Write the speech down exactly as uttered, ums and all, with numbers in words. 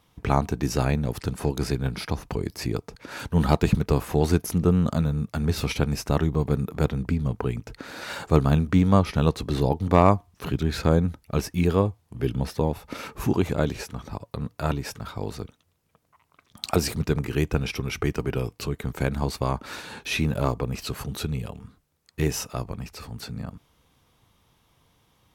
plante Design auf den vorgesehenen Stoff projiziert. Nun hatte ich mit der Vorsitzenden einen, ein Missverständnis darüber, wer den Beamer bringt. Weil mein Beamer schneller zu besorgen war, Friedrichshain, als ihrer, Wilmersdorf, fuhr ich eiligst nach, eiligst nach Hause. Als ich mit dem Gerät eine Stunde später wieder zurück im Fanhaus war, schien er aber nicht zu funktionieren. Es aber nicht zu funktionieren.